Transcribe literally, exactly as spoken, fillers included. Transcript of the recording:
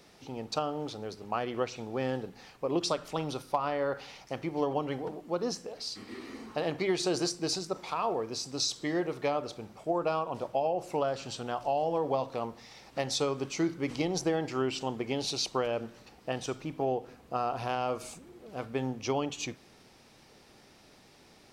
speaking in tongues, and there's the mighty rushing wind, and what looks like flames of fire, and people are wondering, what, what is this? And, and Peter says, this, this is the power, this is the Spirit of God that's been poured out onto all flesh, and so now all are welcome. And so the truth begins there in Jerusalem, begins to spread, and so people uh, have, have been joined to